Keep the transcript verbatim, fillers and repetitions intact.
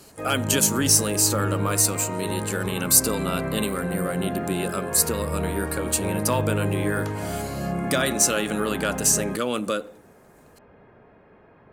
I've just recently started on my social media journey, and I'm still not anywhere near where I need to be. I'm still under your coaching, and it's all been under your guidance that I even really got this thing going. But